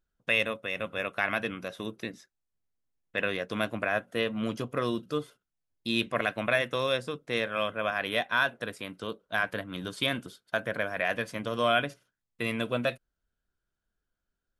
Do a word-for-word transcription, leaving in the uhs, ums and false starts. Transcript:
Pero, pero, pero cálmate, no te asustes. Pero ya tú me compraste muchos productos y por la compra de todo eso te lo rebajaría a trescientos a tres mil doscientos. O sea, te rebajaría a trescientos dólares teniendo en cuenta.